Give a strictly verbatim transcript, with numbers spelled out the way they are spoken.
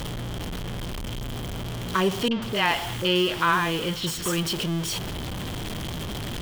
I think that A I is just going to continue